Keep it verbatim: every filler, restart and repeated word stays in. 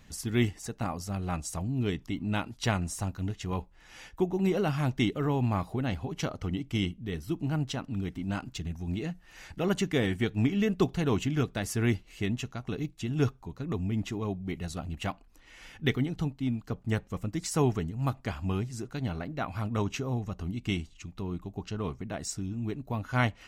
Syria sẽ tạo ra làn sóng người tị nạn tràn sang các nước châu Âu. Cũng có nghĩa là hàng tỷ euro mà khối này hỗ trợ Thổ Nhĩ Kỳ để giúp ngăn chặn người tị nạn trở nên vô nghĩa. Đó là chưa kể việc Mỹ liên tục thay đổi chiến lược tại Syria khiến cho các lợi ích chiến lược của các đồng minh châu Âu bị đe dọa nghiêm trọng. Để có những thông tin cập nhật và phân tích sâu về những mặc cả mới giữa các nhà lãnh đạo hàng đầu châu Âu và Thổ Nhĩ Kỳ, chúng tôi có cuộc trao đổi với đại sứ Nguyễn Quang Khai